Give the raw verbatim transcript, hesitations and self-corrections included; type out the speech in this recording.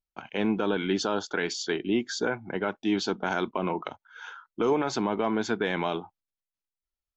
endale lisastressi liigse negatiivse tähelepanuga lõunase magamise teemal.